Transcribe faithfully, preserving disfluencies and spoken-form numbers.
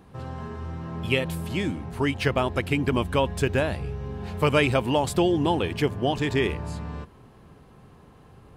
Yet few preach about the kingdom of God today, for they have lost all knowledge of what it is.